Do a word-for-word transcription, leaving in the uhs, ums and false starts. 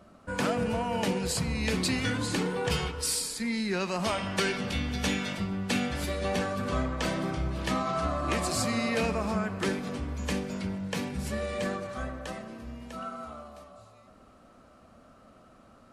I'm on the sea of tears, sea of a heartbreak. It's a sea of a heartbreak.